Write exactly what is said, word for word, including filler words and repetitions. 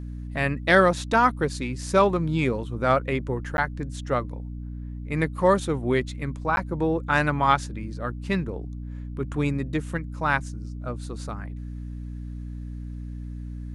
An aristocracy seldom yields without a protracted struggle, in the course of which implacable animosities are kindled between the different classes of society.